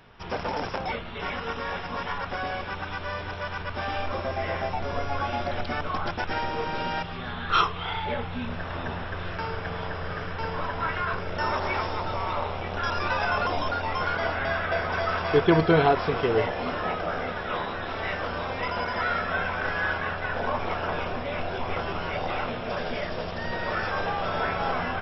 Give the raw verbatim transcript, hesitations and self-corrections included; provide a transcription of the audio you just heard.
Apertei o botão errado sem querer.